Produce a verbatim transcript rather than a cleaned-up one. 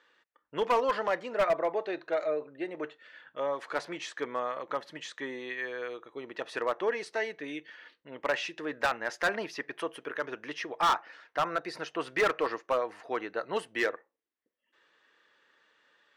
Ну, положим, один обработает где-нибудь в космическом, космической какой-нибудь обсерватории стоит и просчитывает данные. Остальные все пятьсот суперкомпьютеров для чего? А, там написано, что Сбер тоже входит. Да? Ну, Сбер.